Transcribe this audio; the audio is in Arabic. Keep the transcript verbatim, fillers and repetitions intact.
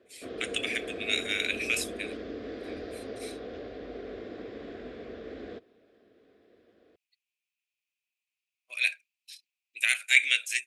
كنت بحب ان انا الحس وكده. هو لا، انت عارف اجمد زيت